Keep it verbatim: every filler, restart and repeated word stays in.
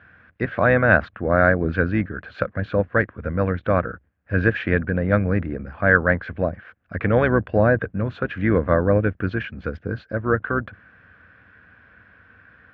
If I am asked why I was as eager to set myself right with a miller's daughter as if she had been a young lady in the higher ranks of life, I can only reply that no such view of our relative positions as this ever occurred to me.